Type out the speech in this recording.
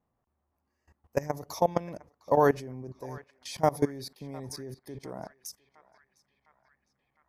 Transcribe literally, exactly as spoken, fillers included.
They have a common origin with the Chavuse community of Gujarat.